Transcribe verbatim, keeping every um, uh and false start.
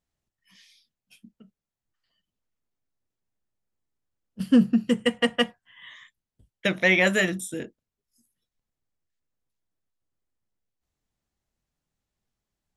Te pegas el sol.